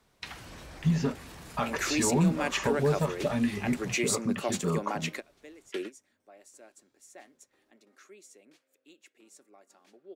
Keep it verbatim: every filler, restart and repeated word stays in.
Diese Aktion verursachte eine erhebliche öffentliche Wirkung.